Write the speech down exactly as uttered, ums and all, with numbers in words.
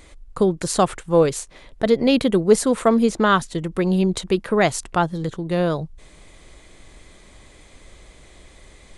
called the soft voice, but it needed a whistle from his master to bring him to be caressed by the little girl.